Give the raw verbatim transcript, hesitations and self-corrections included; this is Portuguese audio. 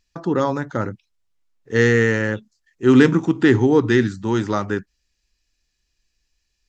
natural, né, cara? É, eu lembro que o terror deles dois lá, de-